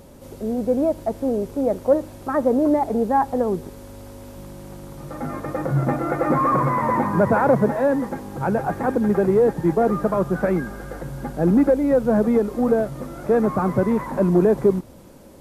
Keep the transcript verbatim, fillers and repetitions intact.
الميداليات التونسيه الكل مع زميلنا رضا العودي. نتعرف الان على اصحاب الميداليات بباري سبعة وتسعين. الميداليه الذهبيه الاولى كانت عن طريق الملاكم